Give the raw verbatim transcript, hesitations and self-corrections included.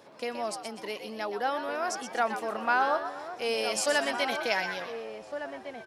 que hemos entre inaugurado nuevas y transformado eh, solamente en este año.